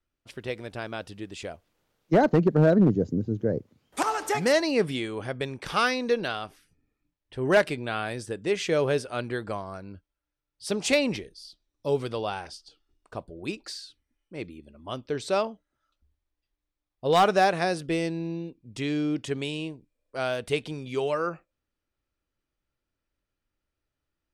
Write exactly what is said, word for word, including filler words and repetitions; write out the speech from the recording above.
for taking the time out to do the show. Yeah, thank you for having me, Justin. This is great. Politics! Many of you have been kind enough to recognize that this show has undergone some changes over the last couple weeks, maybe even a month or so. A lot of that has been due to me uh, taking your